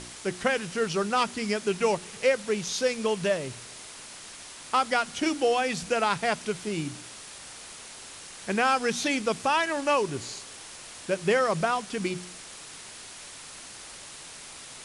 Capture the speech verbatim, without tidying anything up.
The creditors are knocking at the door every single day. I've got two boys that I have to feed. And now I receive the final notice that they're about to be